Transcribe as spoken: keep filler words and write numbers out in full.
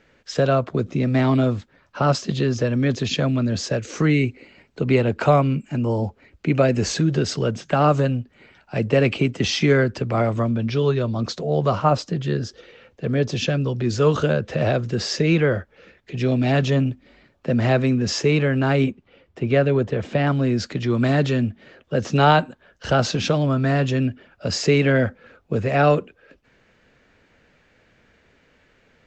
set up with the amount of hostages that Amir Hashem, when they're set free, they'll be able to come and they'll be by the Suda. So let's daven. I dedicate the shir to Bar Avram ben Julia amongst all the hostages. That Amir Hashem, they'll be zocha to have the Seder. Could you imagine them having the Seder night together with their families? Could you imagine? Let's not, chas v'shalom, imagine a Seder without